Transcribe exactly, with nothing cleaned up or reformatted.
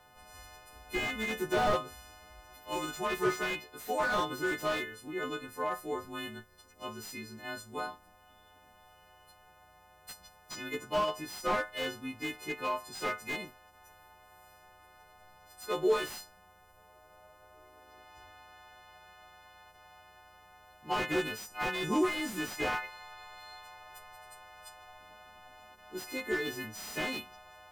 Just need the dub over the twenty-first ranked four and oh Missouri Tigers. We are looking for our fourth win of the season as well. And we get the ball to start as we did kick off to start the game. Let's go, boys. My goodness. I mean, who is this guy? This kicker is insane.